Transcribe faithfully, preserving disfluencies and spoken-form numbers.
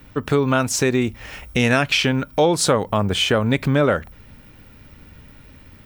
Liverpool, Man City in action. Also on the show, Nick Miller